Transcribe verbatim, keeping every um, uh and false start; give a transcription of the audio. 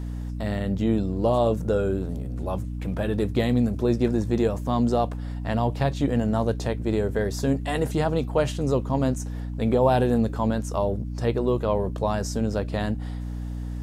and you love those, you love competitive gaming, then please give this video a thumbs up, and I'll catch you in another tech video very soon. And if you have any questions or comments, then go at it in the comments. I'll take a look, I'll reply as soon as I can.